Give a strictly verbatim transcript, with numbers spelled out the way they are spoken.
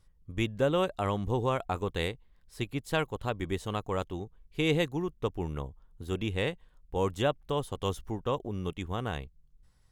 বিদ্যালয় আৰম্ভ হোৱাৰ আগতে চিকিৎসাৰ কথা বিবেচনা কৰাটো সেয়েহে গুৰুত্বপূৰ্ণ, যদিহে পৰ্যাপ্ত স্বতঃস্ফূৰ্ত উন্নতি হোৱা নাই।